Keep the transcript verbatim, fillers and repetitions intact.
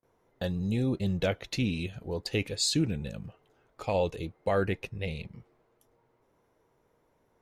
A new inductee will take a pseudonym, called a bardic name.